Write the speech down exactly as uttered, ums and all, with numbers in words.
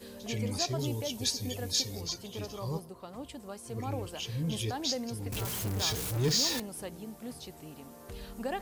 Ветер западный пять-десять метров в секунду. Температура воздуха ночью два-семь мороза. Местами до минус пятнадцать градусов. Днем минус один, плюс четыре. В горах